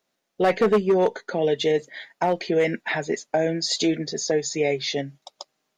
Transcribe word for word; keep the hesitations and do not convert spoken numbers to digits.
Like other York colleges, Alcuin has its own student association.